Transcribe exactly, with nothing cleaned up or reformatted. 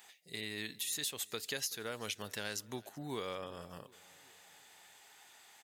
Et tu sais, sur ce podcast-là, moi, je m'intéresse beaucoup euh,